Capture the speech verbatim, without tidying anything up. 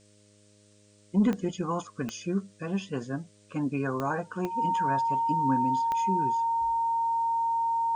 Individuals with shoe fetishism can be erotically interested in women's shoes.